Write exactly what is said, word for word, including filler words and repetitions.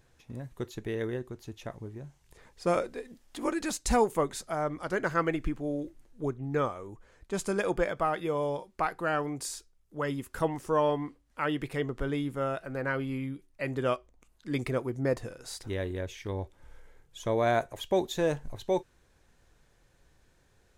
Yeah, good to be here with you. Good to chat with you. So, do you want to just tell folks, um, I don't know how many people would know, just a little bit about your background, where you've come from, how you became a believer, and then how you ended up linking up with Medhurst. Yeah, yeah, sure. So uh, I've spoke to, I've spoke